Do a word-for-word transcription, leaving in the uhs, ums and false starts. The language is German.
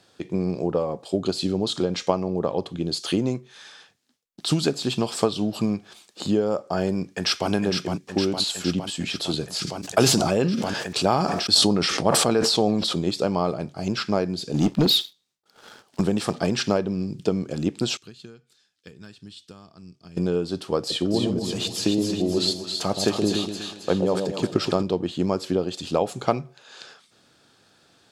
oder progressive Muskelentspannung oder autogenes Training. Zusätzlich noch versuchen, hier einen entspannenden Impuls entspannt, für die Psyche zu setzen. Entspannt, Alles in allem, entspannt, klar, entspannt, ist so eine Sportverletzung zunächst einmal ein einschneidendes Erlebnis. Und wenn ich von einschneidendem Erlebnis spreche, erinnere ich mich da an eine Situation mit sechzehn, wo es tatsächlich bei mir auf der Kippe stand, ob ich jemals wieder richtig laufen kann.